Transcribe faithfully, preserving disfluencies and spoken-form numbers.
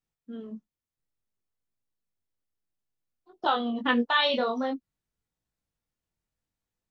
Ừ. Còn hành tây được không em?